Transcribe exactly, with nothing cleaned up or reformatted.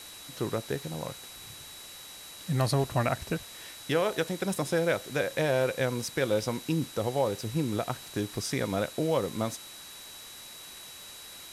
tror du att det kan ha varit? Är det någon som fortfarande är aktiv? Ja, jag tänkte nästan säga det. Det är en spelare som inte har varit så himla aktiv på senare år, men